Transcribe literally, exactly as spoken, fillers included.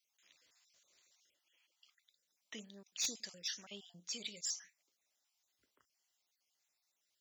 Ты не учитываешь мои интересы.